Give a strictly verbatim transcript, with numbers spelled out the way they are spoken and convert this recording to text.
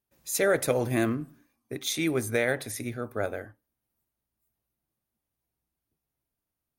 Sarah told him that she was there to see her brother.